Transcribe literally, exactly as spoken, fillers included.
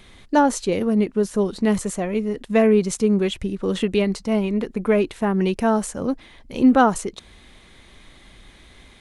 Last year, when it was thought necessary that very distinguished people should be entertained at the great family castle in Barset,